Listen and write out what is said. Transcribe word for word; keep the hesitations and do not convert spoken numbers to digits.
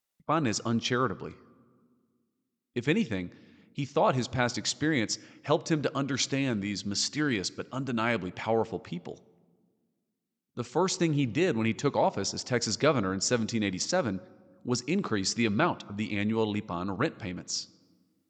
Ibanez uncharitably. If anything, he thought his past experience helped him to understand these mysterious but undeniably powerful people. The first thing he did when he took office as Texas governor in seventeen eighty-seven was increase the amount of the annual Lipan rent payments.